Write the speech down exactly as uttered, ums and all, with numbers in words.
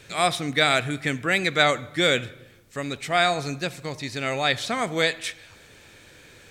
awesome God who can bring about good from the trials and difficulties in our life, some of which